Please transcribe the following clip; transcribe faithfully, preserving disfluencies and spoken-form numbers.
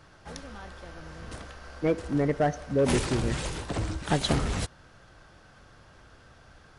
नहीं मेरे पास दो डिक्की है। अच्छा